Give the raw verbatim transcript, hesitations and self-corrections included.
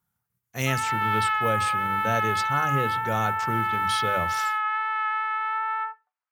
answer to this question, and that is, how has God proved himself